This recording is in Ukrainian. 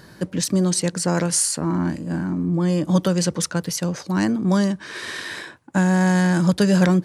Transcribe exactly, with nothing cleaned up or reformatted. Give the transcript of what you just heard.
Плюс-мінус, як зараз, ми готові запускатися офлайн. Ми готові гарантувати